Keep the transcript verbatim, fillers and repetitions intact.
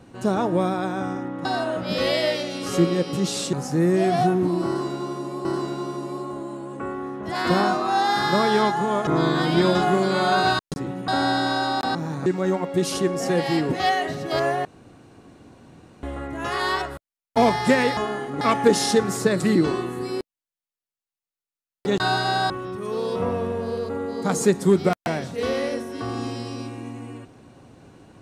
tawa sinye pishe zevu no yogo no yogo di mo yon pishe msevu orgueil empêcher msevu passer tout bas